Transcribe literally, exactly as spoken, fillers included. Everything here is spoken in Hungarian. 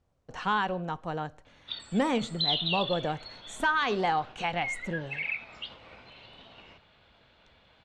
Három nap alatt mentsd meg magadat, szállj le a keresztről!